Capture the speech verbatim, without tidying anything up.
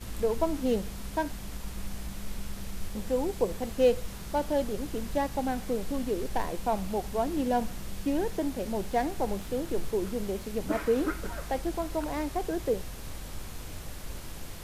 Đỗ Văn Hiền, Phan trú quận Thanh Khê. Vào thời điểm kiểm tra, công an phường thu giữ tại phòng một gói ni lông chứa tinh thể màu trắng và một số dụng cụ dùng để sử dụng ma túy. Tại cơ quan công an, các đối tượng